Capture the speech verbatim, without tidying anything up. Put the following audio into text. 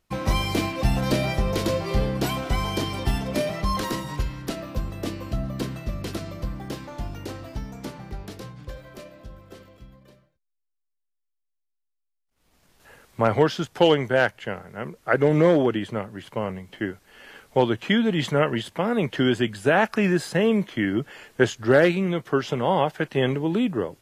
My horse is pulling back, John. I'm, I don't know what he's not responding to. Well, the cue that he's not responding to is exactly the same cue that's dragging the person off at the end of a lead rope.